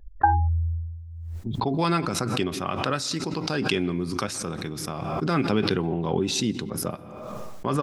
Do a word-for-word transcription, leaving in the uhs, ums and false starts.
ここはなんかさっきのさ、新しいこと体験の難しさだけどさ、普段食べてるもんが美味しいとかさ、わざ